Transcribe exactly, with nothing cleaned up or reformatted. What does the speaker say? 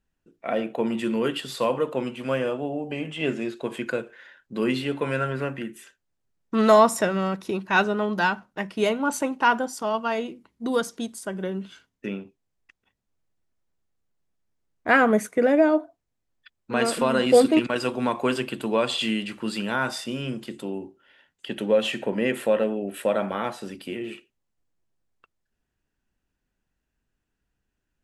Aí come de noite, sobra, come de manhã ou meio-dia. Às vezes co- fica dois dias comendo a mesma pizza. Nossa, não, aqui em casa não dá. Aqui é uma sentada só, vai duas pizzas grandes. Sim. Ah, mas que legal. Mas fora isso, Bom tem mais alguma coisa que tu gosta de, de cozinhar, assim, que tu, que tu gosta de comer, fora o, fora massas e queijo?